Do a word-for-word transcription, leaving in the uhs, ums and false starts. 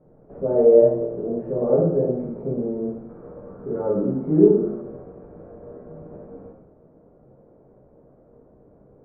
by uh, being Sean, then continuing here on YouTube.